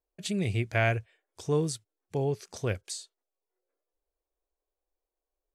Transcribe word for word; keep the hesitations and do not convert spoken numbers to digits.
Touching the heat pad, close both clips.